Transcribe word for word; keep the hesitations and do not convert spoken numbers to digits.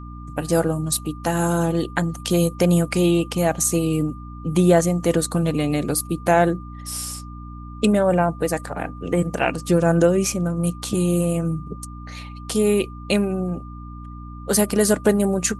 para llevarlo a un hospital, han que he tenido que quedarse días enteros con él en el hospital. Y mi abuela pues acaba de entrar llorando diciéndome que, que em, o sea, que le sorprendió mucho